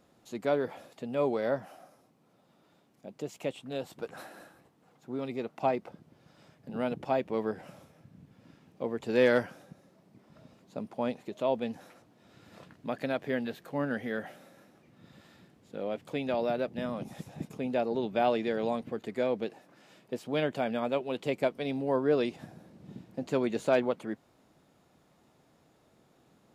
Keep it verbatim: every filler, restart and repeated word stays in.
It's a gutter to nowhere. Got this catching this, but so we want to get a pipe and run a pipe over over to there at some point. It's all been mucking up here in this corner here. So I've cleaned all that up now and cleaned out a little valley there along for it to go, but it's winter time now. I don't want to take up any more really until we decide what to replace.